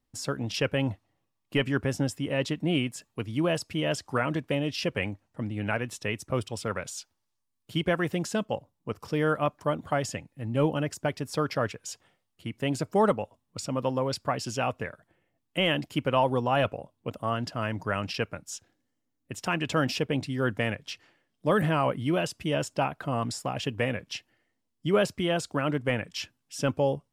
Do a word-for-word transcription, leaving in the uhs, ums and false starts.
certain shipping. Give your business the edge it needs with U S P S Ground Advantage shipping from the United States Postal Service. Keep everything simple with clear upfront pricing and no unexpected surcharges. Keep things affordable with some of the lowest prices out there. And keep it all reliable with on-time ground shipments. It's time to turn shipping to your advantage. Learn how at U S P S dot com slash advantage. U S P S Ground Advantage. Simple,